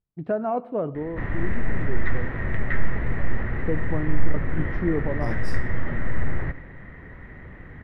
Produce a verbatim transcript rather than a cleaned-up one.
Bir tane at vardı o. Birinci filmde işte. Tek boynuzlu at uçuyor falan. At.